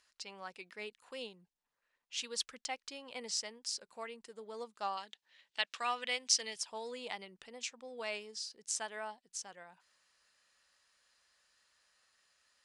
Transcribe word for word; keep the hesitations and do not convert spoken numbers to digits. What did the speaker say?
acting like a great queen. She was protecting innocence according to the will of God, that providence in its holy and impenetrable ways, et cetera, et cetera.